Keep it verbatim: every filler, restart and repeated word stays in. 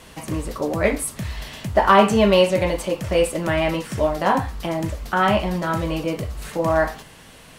Music Awards. The I D M As are going to take place in Miami, Florida, and I am nominated for